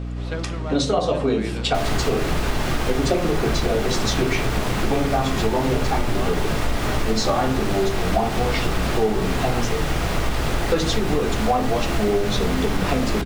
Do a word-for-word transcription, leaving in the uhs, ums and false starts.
I'm going to start off with chapter two. If we take a look at uh, this description, the bunkhouse house was a long rectangular building. Inside, the walls were whitewashed and the floor and painted. Those two words, whitewashed walls and painted